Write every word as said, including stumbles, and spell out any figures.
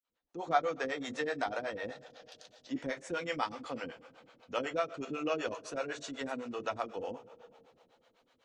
또 가로되 이제 나라에 이 백성이 많거늘 너희가 그들로 역사를 시게 하는도다 하고